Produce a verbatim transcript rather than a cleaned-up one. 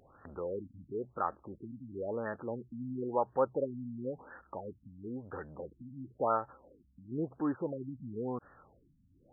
दर खेपे प्राप्तीचेर कार्यालयांतल्यान ईमेल वा पत्र आयिल्ले कांय धडधडपी दिसता. नीट पयशे मागीत म्हूण